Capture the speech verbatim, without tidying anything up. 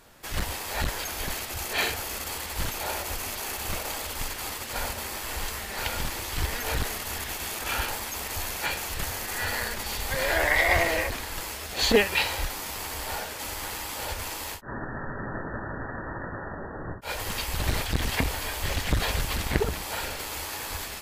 Shit.